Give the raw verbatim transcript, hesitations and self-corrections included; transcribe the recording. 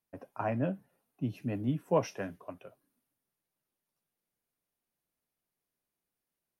Eine, die ich mir nie vorstellen konnte.